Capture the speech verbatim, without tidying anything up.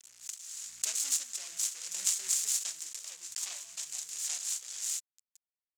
Dozens of drugs were eventually suspended or recalled by manufacturers.